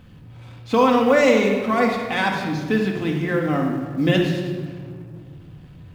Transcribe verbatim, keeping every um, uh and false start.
So in a way, Christ's absence physically here in our midst